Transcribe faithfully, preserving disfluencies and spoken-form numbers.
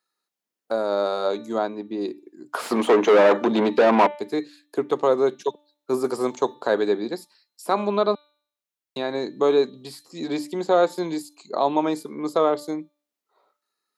Eee, güvenli bir kısım sonuç olarak bu limitler muhabbeti. Kripto parada çok hızlı kazanıp çok kaybedebiliriz. Sen bunlara yani, böyle, riskli riski mi seversin, risk almamayı mı seversin?